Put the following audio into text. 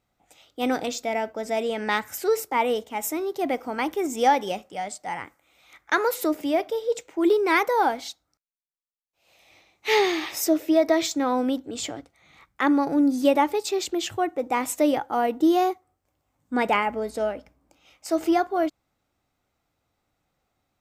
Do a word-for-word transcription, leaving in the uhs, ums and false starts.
یه نوع اشتراک گذاری مخصوص برای کسانی که به کمک زیادی احتیاج دارن. اما سوفیا که هیچ پولی نداشت. سوفیا داشت ناامید می شد. اما اون یه دفعه چشمش خورد به دستای آردی مادر بزرگ. سوفیا پرسید